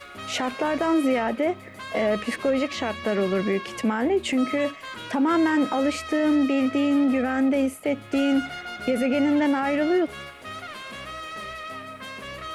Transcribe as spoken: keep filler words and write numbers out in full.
Şartlardan ziyade e, psikolojik şartlar olur büyük ihtimalle. Çünkü tamamen alıştığın, bildiğin, güvende hissettiğin gezegeninden ayrılıyorsun.